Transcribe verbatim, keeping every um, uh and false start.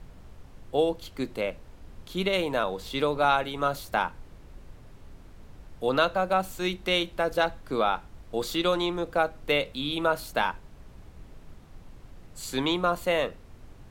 大きくてきれいなお城がありました。お腹が空いていたジャックはお城に向かって言いました。すみません。